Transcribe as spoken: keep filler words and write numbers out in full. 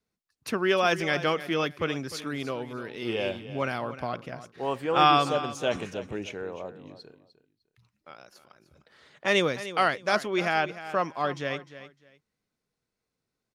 to realizing I don't feel like putting the screen over a yeah. one-hour podcast. Well, if you only um, do seven seconds, I'm pretty sure you're allowed to use it. Uh, that's fine. Anyways, Anyways, all right, that's what we had from R J.